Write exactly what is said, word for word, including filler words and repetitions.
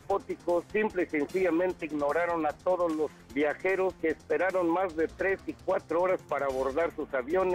despóticos simple y sencillamente ignoraron a todos los viajeros que esperaron más de tres y cuatro horas para abordar sus aviones.